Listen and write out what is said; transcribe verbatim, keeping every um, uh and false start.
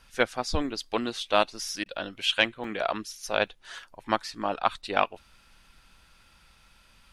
Die Verfassung des Bundesstaates sieht eine Beschränkung der Amtszeit auf maximal acht Jahre vor.